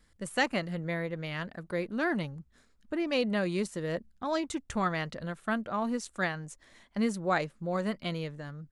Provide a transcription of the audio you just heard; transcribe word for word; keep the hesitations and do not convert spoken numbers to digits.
The second had married a man of great learning, but he made no use of it, only to torment and affront all his friends, and his wife more than any of them.